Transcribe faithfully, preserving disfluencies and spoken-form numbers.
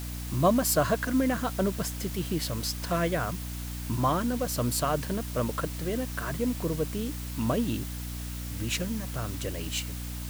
मम सहकर्मिणः अनुपस्थितिः संस्थायां मानवसंसाधनप्रमुखत्वेन कार्यं कुर्वती मयि विषण्णतां जनयिष्यति।